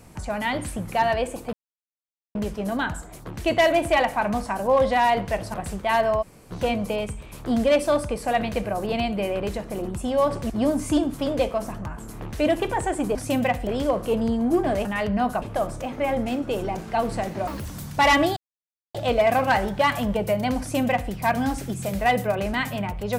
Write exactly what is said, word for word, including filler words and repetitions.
si cada vez se está invirtiendo más, que tal vez sea la famosa argolla, el personal capacitado, gentes, ingresos que solamente provienen de derechos televisivos y un sinfín de cosas más. Pero ¿qué pasa si te siempre digo que ninguno de estos no captos es realmente la causa del problema? Para mí, el error radica en que tendemos siempre a fijarnos y centrar el problema en aquello